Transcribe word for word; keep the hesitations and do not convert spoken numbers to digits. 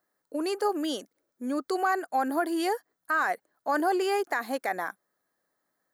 ᱩᱱᱤ ᱫᱚ ᱢᱤᱫ ᱧᱩᱛᱩᱢᱟᱱ ᱚᱱᱚᱬᱦᱤᱭᱟᱹ ᱟᱨ ᱚᱱᱚᱞᱤᱭᱟᱹᱭ ᱛᱟᱦᱮᱸ ᱠᱟᱱᱟ ᱾